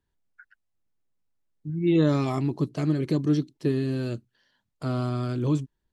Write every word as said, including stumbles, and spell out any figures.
دي آه، عم كنت عامل قبل كده بروجكت آه، الهوست